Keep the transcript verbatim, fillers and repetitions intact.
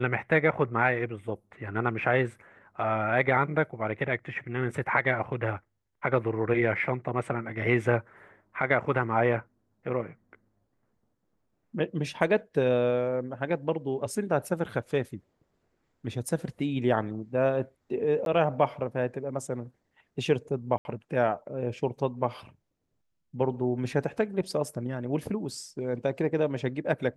انا محتاج اخد معايا ايه بالظبط؟ يعني انا مش عايز آه، اجي عندك وبعد كده اكتشف ان انا نسيت حاجه اخدها، حاجه ضروريه، شنطه مثلا اجهزها، حاجه اخدها معايا. ايه رايك؟ م- مش حاجات آه، حاجات برضو، اصل انت هتسافر خفافي، مش هتسافر تقيل يعني. ده ت- رايح بحر، فهتبقى مثلا تيشيرت بحر بتاع آه، شورتات بحر. برضو مش هتحتاج لبس اصلا يعني. والفلوس انت كده كده مش هتجيب اكلك